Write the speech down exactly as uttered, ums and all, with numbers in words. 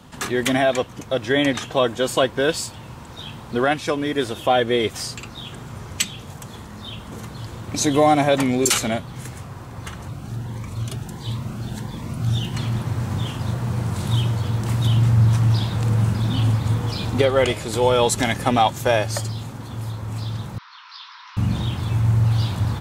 you're going to have a, a drainage plug just like this. The wrench you'll need is a five eighths. So go on ahead and loosen it. Get ready because oil's going to come out fast.